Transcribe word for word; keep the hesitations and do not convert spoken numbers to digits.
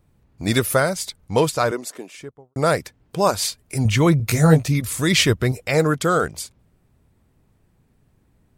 Need it fast? Most items can ship overnight. Plus, enjoy guaranteed free shipping and returns.